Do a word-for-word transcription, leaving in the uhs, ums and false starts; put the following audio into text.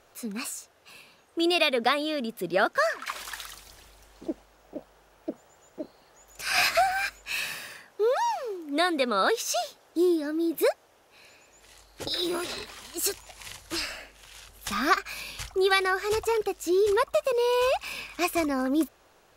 つなし、ミネラル含有率良好。うん、飲んでも美味しいいいお水。よいしょ。さあ、庭のお花ちゃんたち待っててね。朝のお水